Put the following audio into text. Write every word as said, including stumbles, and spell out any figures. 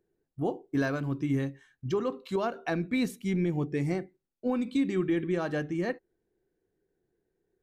वो इलेवन होती है। जो लोग Q R M P scheme में होते हैं उनकी ड्यू डेट भी आ जाती है